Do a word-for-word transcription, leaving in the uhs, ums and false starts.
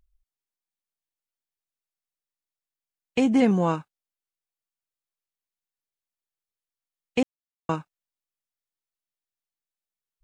Aidez-moi. Aidez-moi.